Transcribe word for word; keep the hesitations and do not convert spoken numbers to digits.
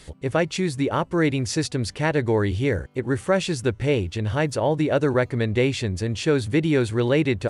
If I choose the operating systems category here, it refreshes the page and hides all the other recommendations and shows videos related to